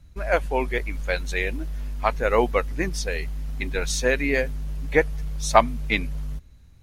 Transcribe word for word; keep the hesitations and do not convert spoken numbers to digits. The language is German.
Erfolge im Fernsehen hatte Robert Lindsay in der Serie "Get Some In".